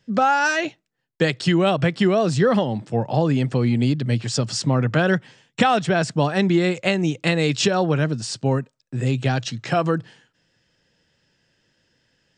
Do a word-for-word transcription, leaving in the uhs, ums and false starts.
by BetQL. BetQL is your home for all the info you need to make yourself a smarter, better. College basketball, N B A, and the N H L, whatever the sport, they got you covered.